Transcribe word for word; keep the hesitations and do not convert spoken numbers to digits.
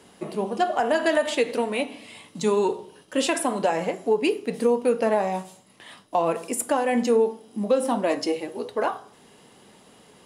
विद्रोह मतलब अलग अलग क्षेत्रों में जो कृषक समुदाय है वो भी विद्रोह पे उतर आया और इस कारण जो मुगल साम्राज्य है वो थोड़ा